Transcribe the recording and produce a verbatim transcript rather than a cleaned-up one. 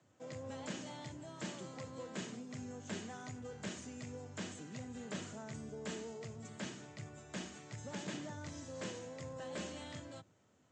bailando. Tu cuerpo y el mío llenando el vacío, subiendo y bajando, bailando.